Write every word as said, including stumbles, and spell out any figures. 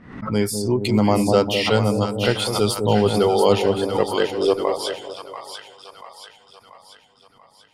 ссылки на мандат Шеннона в качестве основы для улаживания проблем безопасности.